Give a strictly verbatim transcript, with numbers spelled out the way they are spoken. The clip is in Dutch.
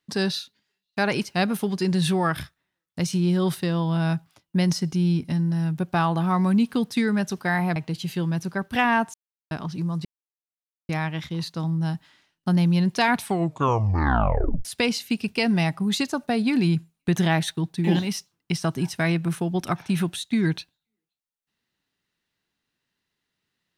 Dus zou daar iets hebben, bijvoorbeeld in de zorg. Daar zie je heel veel uh, mensen die een uh, bepaalde harmoniecultuur met elkaar hebben. Dat je veel met elkaar praat. Uh, als iemand jarig is, dan, uh, dan neem je een taart voor elkaar. Specifieke kenmerken. Hoe zit dat bij jullie bedrijfscultuur? En is, is dat iets waar je bijvoorbeeld actief op stuurt?